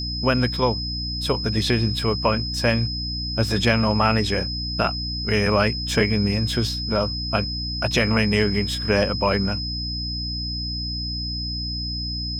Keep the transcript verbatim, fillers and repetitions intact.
when the club took the decision to appoint Tim as the general manager, that really like triggered the interest. Well, I, I genuinely knew he was great at Boyden.